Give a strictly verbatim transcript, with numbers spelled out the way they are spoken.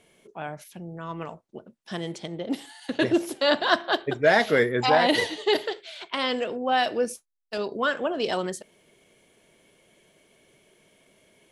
are phenomenal, pun intended. Yes. Exactly, exactly. And, and what was, so one, one of the elements